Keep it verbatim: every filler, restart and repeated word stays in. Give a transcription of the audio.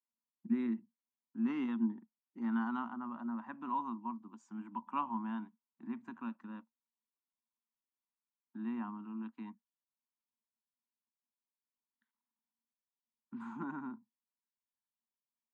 ليه؟ ليه يا ابني؟ يعني انا انا انا بحب القطط برضو، بس مش بكرههم يعني. ليه بتكره الكلاب؟ ليه عملوا لك ايه؟